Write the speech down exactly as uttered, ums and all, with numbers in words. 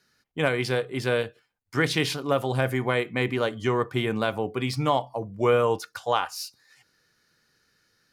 you know, he's a he's a British level heavyweight, maybe like European level, but he's not a world class.